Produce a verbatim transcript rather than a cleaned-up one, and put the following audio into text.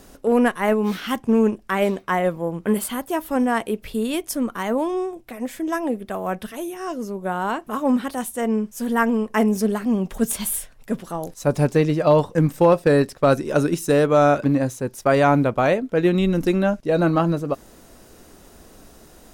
ohne Album hat nun ein Album. Und es hat ja von der E P zum Album ganz schön lange gedauert, drei Jahre sogar. Warum hat das denn so lang, einen so langen Prozess gebraucht? Es hat tatsächlich auch im Vorfeld quasi, also ich selber bin erst seit zwei Jahren dabei bei Leoniden und Signer. Die anderen machen das aber